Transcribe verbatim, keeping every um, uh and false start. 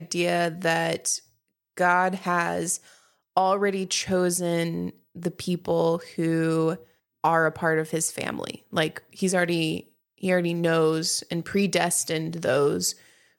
idea that God has already chosen the people who are a part of his family. Like he's already, he already knows and predestined those